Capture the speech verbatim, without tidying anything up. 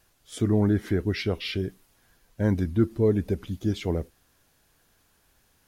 Selon l'effet recherché, un des deux pôles est appliqué sur la peau.